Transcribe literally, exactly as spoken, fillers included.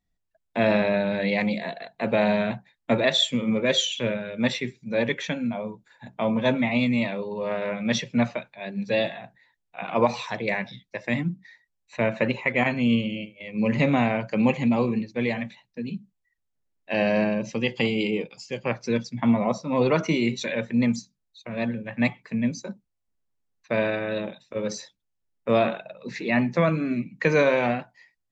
آه يعني ابقى ما بقاش ما بقاش آه، ماشي في دايركشن، او او مغمي عيني، او آه، ماشي في نفق، يعني زي ابحر، يعني انت فاهم. ف- فدي حاجه يعني ملهمه، كان ملهم قوي بالنسبه لي يعني في الحته دي. آه صديقي صديقي واحد صديقي اسمه محمد عاصم، هو دلوقتي ش- في النمسا، شغال هناك في النمسا. ف... فبس هو في يعني طبعا كذا